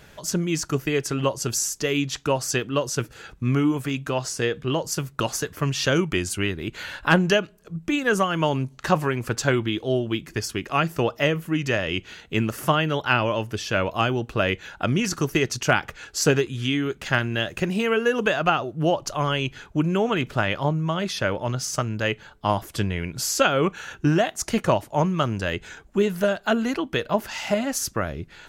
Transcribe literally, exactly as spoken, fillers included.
Lots of musical theatre, lots of stage gossip, lots of movie gossip, lots of gossip from showbiz, really. And um, being as I'm on covering for Toby all week this week, I thought every day in the final hour of the show I will play a musical theatre track so that you can uh, can hear a little bit about what I would normally play on my show on a Sunday afternoon. So let's kick off on Monday with uh, a little bit of Hairspray.